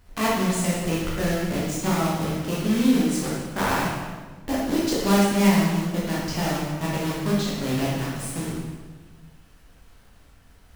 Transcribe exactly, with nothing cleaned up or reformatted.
Agnes said they purred and snarled and gave me a sort of cry, but which it was now he could not tell, having unfortunately yet not sleep.